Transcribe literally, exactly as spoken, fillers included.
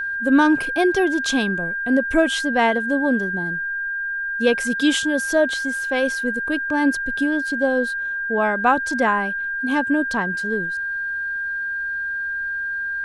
The monk entered the chamber and approached the bed of the wounded man. The executioner searched his face with the quick glance peculiar to those who are about to die and have no time to lose.